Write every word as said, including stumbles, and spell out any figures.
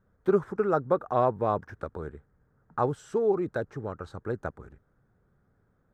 تٕرٛہ فُٹہٕ لگ بگ آب واب چھُ تپٲرۍ اَوٕ سورُے تَتہِ چھُ واٹر سپلاے تپٲرۍ